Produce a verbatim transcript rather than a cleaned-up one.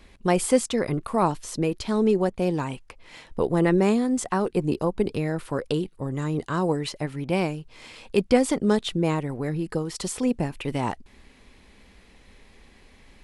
My sister and Crofts may tell me what they like, but when a man's out in the open air for eight or nine hours every day, it doesn't much matter where he goes to sleep after that.